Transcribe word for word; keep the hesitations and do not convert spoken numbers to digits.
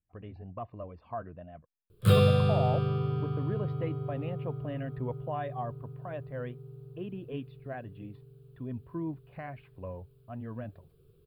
properties in Buffalo is harder than ever. Book a call with the Real Estate Financial Planner to apply our proprietary eighty-eight strategies to improve cash flow on your rentals.